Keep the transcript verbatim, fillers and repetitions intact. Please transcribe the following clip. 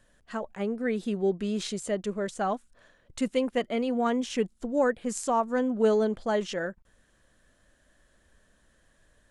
"How angry he will be," she said to herself, "to think that anyone should thwart his sovereign will and pleasure."